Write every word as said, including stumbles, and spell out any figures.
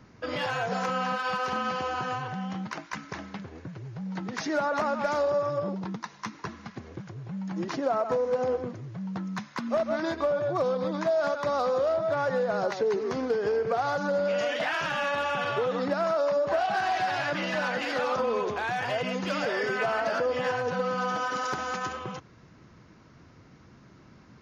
ìṣirà lọ́gá o ìṣirà bóyá obìnrin kò kú onílé ọkọ ó káyé àṣẹ nílé baálé òyìnbó bóyá mi àyè o ẹni tí èèyàn ló mọ́.